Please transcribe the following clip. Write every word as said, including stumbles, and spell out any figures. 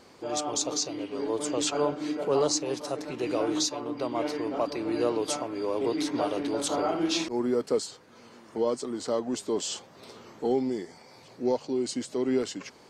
ის მოსახსენებელ ლოცვას, რომ ყველას ერთად კიდე გავიხსენოთ და მათ პატივი და ლოცვა მივაღოთ მარადულ ცხოვრებაში. ორი ათას რვა წლის აგვისტოს ომი უახლოეს ისტორიაში